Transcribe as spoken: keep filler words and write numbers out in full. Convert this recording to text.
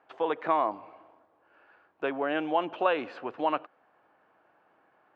fully come. They were in one place with one accord.